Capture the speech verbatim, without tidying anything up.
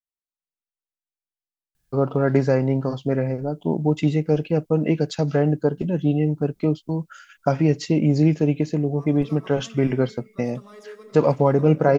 अगर थोड़ा डिजाइनिंग का उसमें रहेगा तो वो चीजें करके अपन एक अच्छा ब्रांड करके ना रीनेम करके उसको काफी अच्छे इजीली तरीके से लोगों के बीच में ट्रस्ट बिल्ड कर सकते हैं। जब अफोर्डेबल प्राइस